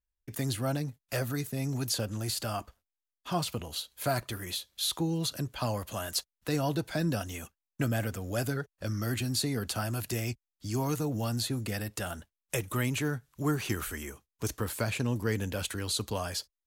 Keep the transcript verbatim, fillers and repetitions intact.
keep things running, everything would suddenly stop. Hospitals, factories, schools, and power plants, they all depend on you. No matter the weather, emergency, or time of day, you're the ones who get it done. At Grainger, we're here for you with professional-grade industrial supplies.